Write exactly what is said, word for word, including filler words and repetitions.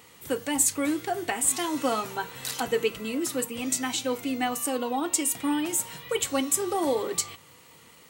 For Best Group and Best Album. Other big news was the International Female Solo Artist Prize, which went to Lorde.